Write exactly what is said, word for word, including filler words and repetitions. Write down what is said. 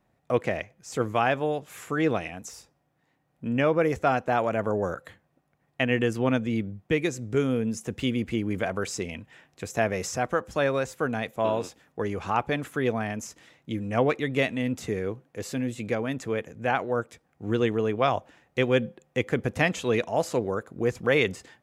Okay, survival freelance. Nobody thought that would ever work. And it is one of the biggest boons to PvP we've ever seen. Just have a separate playlist for Nightfalls mm-hmm. where you hop in freelance. You know what you're getting into. As soon as you go into it, that worked really, really well. It would, it could potentially also work with raids.